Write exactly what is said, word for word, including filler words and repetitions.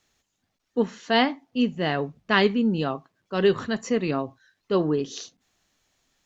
Bwffe, iddew, daufiniog, goruwchnaturiol, dywyll.